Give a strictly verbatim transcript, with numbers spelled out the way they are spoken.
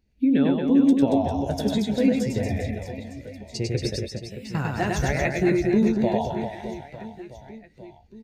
You know, boot-ball. That's what you played today. Take a sip. Ah, that's right, I played boot-ball.